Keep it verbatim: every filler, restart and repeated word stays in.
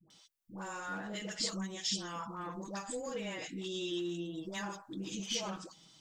Это все, конечно, бутафория, и я вот еще раз